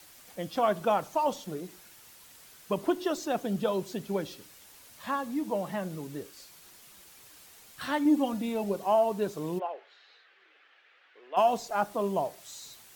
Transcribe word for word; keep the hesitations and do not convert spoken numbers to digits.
and charge God falsely, but put yourself in Job's situation. How you going to handle this? How you going to deal with all this loss? Loss after loss.